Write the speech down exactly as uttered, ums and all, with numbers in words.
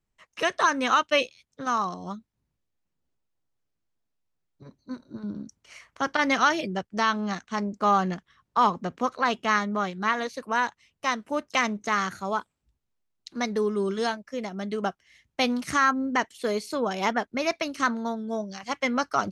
ก็ตอนเนี้ยอ้อไปหรออืมอืมอืมเพราะตอนเนี้ยอ้อเห็นแบบดังอ่ะพันกรอ่ะออกแบบพวกรายการบ่อยมากแล้วรู้สึกว่าการพูดการจาเขาอ่ะมันดูรู้เรื่องขึ้นอ่ะมันดูแบบเป็นคำแบบสวยๆอ่ะแบบไม่ได้เป็นคำงงๆอ่ะถ้าเป็นเมื่อก่อน